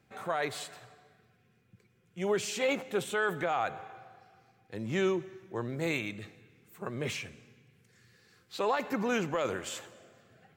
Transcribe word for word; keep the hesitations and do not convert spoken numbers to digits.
Christ, you were shaped to serve God, and you were made for a mission. So like the Blues Brothers,